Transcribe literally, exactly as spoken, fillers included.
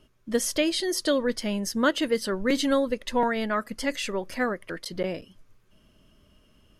The station still retains much of its original Victorian architectural character today.